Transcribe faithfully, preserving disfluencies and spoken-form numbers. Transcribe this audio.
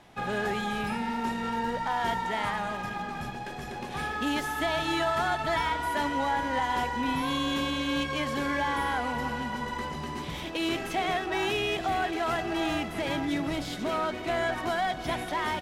For you are down. You say you're glad someone like me is around. You tell me all your needs and you wish more girls were just like